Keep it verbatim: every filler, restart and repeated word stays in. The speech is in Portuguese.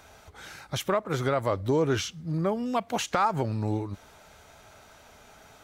As próprias gravadoras não apostavam no...